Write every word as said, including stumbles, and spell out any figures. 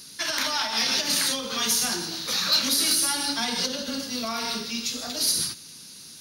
I just told my son, you see son, I deliberately lied to teach you a lesson.